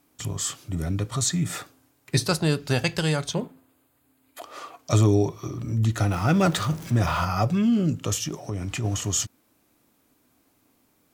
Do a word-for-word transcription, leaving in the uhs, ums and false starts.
Die werden depressiv. Ist das eine direkte Reaktion? Also, die keine Heimat mehr haben, dass die orientierungslos